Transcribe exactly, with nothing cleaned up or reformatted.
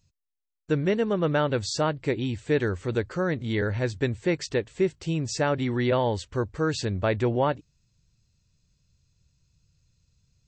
The minimum amount of Sadqa-e-Fitr for the current year has been fixed at fifteen Saudi riyals per person by Dawat